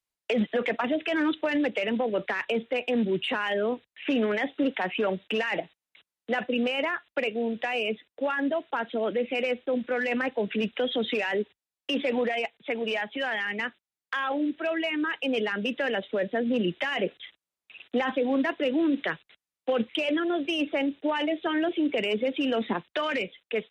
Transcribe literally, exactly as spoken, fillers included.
Es, lo que pasa es que no nos pueden meter en Bogotá este embuchado sin una explicación clara. La primera pregunta es, ¿cuándo pasó de ser esto un problema de conflicto social y seguridad, seguridad ciudadana a un problema en el ámbito de las fuerzas militares? La segunda pregunta, ¿por qué no nos dicen cuáles son los intereses y los actores que